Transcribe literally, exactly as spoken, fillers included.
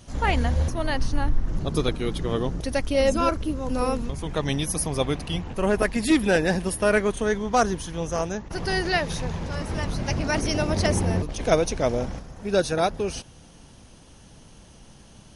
Fajne, słoneczne. A co takiego ciekawego? Czy takie wzorki w ogóle? No. No są kamienice, są zabytki. Trochę takie dziwne, nie? Do starego człowiek był bardziej przywiązany. To to jest lepsze. To jest lepsze, takie bardziej nowoczesne. Ciekawe, ciekawe. Widać ratusz.